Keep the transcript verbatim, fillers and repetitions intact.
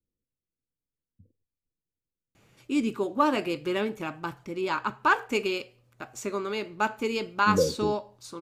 Io dico, guarda che veramente la batteria, a parte che secondo me batterie e Beh, sì. basso sono